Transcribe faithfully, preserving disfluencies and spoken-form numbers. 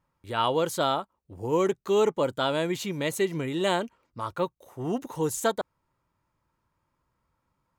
ह्या वर्सा व्हड कर परताव्याविशीं मॅसेज मेळिल्ल्यान म्हाका खूब खोस जाता.